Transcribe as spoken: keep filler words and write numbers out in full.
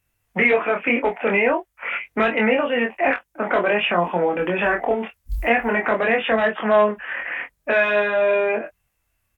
biografie op toneel. Maar inmiddels is het echt een cabaretshow geworden. Dus hij komt echt met een cabaretshow. Hij heeft gewoon uh,